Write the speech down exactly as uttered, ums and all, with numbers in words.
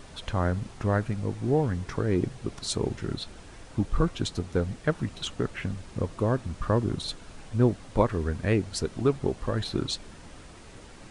this time driving a roaring trade with the soldiers, who purchased of them every description of garden produce, milk, butter, and eggs at liberal prices.